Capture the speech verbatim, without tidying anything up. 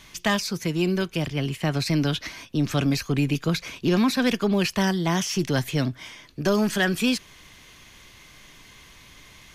Está sucediendo que ha realizado sendos informes jurídicos y vamos a ver cómo está la situación. Don Francisco.